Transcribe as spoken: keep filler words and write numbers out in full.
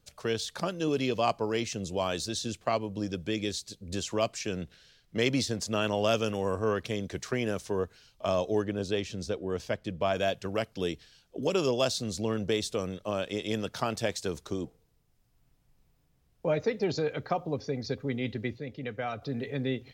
Chris, continuity of operations-wise, this is probably the biggest disruption maybe since nine eleven or Hurricane Katrina for uh, organizations that were affected by that directly. What are the lessons learned based on uh, in the context of Coop? Well, I think there's a, a couple of things that we need to be thinking about. And, and the